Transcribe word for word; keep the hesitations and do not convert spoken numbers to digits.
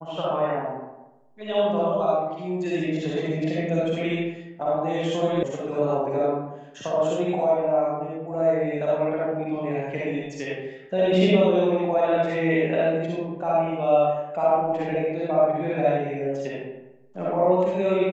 সমস্যা হয় না। এই যেমন ধরো কিউ যে জিনিসটা সেই জিনিসটা কিন্তু অ্যাকচুয়ালি আমাদের শরীরে সত্যি কথা বলতে, কারণ সরাসরি কয়লা আগুনে পুরায় তারপর একটা মুড়ি ধরে খেয়ে দিচ্ছে, তাই নিশ্চিতভাবে ওই কয়লা যে কিছু কালি বা কার্বন সেটা কিন্তু বারবিকিউয়ে গায়ে লেগে যাচ্ছে। পরবর্তীতে ওই